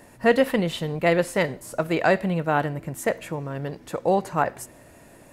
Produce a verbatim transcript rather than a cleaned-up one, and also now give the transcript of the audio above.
Her definition gave a sense of the opening of art in the conceptual moment to all types